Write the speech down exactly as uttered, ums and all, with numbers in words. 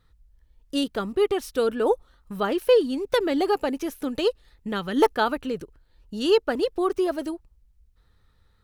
ఈ కంప్యూటర్ స్టోర్లో wi fi ఇంత మెల్లగా పనిచేస్తుంటే నా వల్ల కావట్లేదు. ఏ పనీ పూర్తి అవ్వదు.